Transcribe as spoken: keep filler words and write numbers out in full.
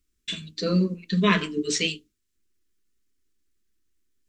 Acho muito, muito válido você ir.